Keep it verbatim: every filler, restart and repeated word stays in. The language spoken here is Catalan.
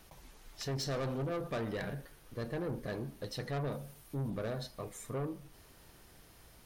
Sense abandonar el pal llarg, de tant en tant aixecava un braç al front